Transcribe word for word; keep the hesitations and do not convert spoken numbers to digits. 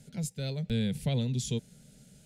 Castella, é, falando sobre